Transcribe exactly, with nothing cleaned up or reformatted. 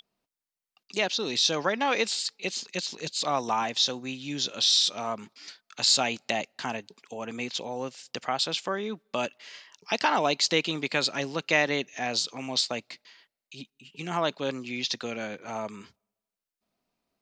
Yeah, absolutely. So right now it's it's it's it's uh, live. So we use a s- um, a site that kind of automates all of the process for you. But I kind of like staking because I look at it as almost like y- you know how like when you used to go to um